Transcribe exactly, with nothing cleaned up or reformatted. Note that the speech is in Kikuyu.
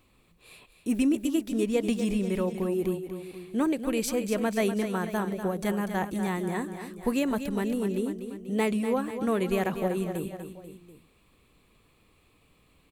Ithimi igĩkinyĩria digiri mĩrongo ĩrĩ, no nĩ kũrĩ cenjia mathaa-inĩ ma thaa mũgwanja na thaa inyanya kũgĩe matu manini na riũa no rĩrĩara hwaĩ-inĩ.